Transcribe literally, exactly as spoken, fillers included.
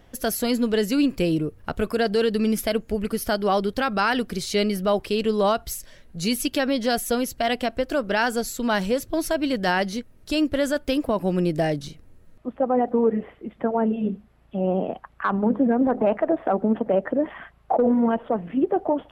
estações no Brasil inteiro. A procuradora do Ministério Público Estadual do Trabalho, Cristiane Balqueiro Lopes, disse que a mediação espera que a Petrobras assuma a responsabilidade que a empresa tem com a comunidade. Os trabalhadores estão ali é, há muitos anos, há décadas, algumas décadas, com a sua vida construída